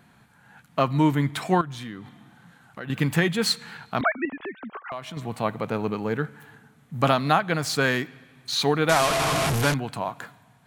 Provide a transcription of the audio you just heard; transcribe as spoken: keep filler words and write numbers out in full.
of moving towards you. Are you contagious? I might need to take some precautions. We'll talk about that a little bit later. But I'm not going to say, sort it out, then we'll talk.